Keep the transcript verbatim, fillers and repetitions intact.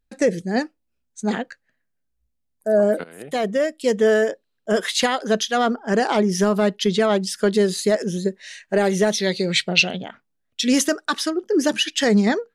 negatywny znak. Okay. Wtedy, kiedy chcia, zaczynałam realizować, czy działać w zgodzie z, z realizacją jakiegoś marzenia. Czyli jestem absolutnym zaprzeczeniem